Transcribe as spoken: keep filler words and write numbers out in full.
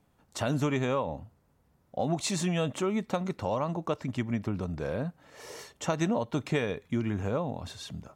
잔소리해요. 어묵 씻으면 쫄깃한 게 덜한 것 같은 기분이 들던데 차디는 어떻게 요리를 해요? 하셨습니다.